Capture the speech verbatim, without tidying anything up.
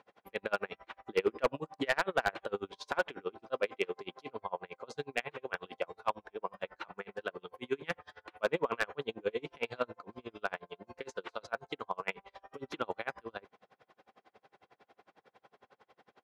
Container này liệu trong mức giá là từ sáu triệu rưỡi cho tới bảy triệu thì chiếc đồng hồ này có xứng đáng để các bạn lựa chọn không, thì các bạn có thể comment để lại bình luận phía dưới nhé. Và nếu bạn nào có những gợi ý hay hơn cũng như là những cái sự so sánh chiếc đồng hồ này với những chiếc đồng hồ khác thì có thể